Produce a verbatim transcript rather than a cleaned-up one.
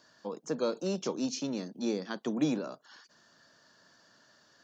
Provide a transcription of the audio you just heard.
这个一九一七年也它独立了。